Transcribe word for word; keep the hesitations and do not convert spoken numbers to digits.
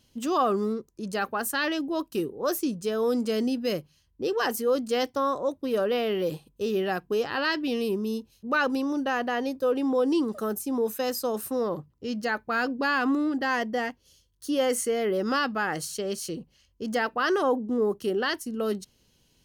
Lójú ọ̀run, ìjàpá sáré gòkè ó sì jẹ oúnjẹ níbẹ̀. Nígbà tí ó jẹ tán, ó pe ọ̀rẹ́ rẹ̀ èèrà pé, arábìnrin mi, gbá mi mú dáadáa nítorí mo ní nǹkan tí mo fẹ́ sọ fún ọ. Ìjàpá gbá a mú dáadáa kí ẹsẹ̀ rẹ̀ má bàa ṣẹ̀ṣẹ̀. Ìjàpá náà gun òkè láti lọ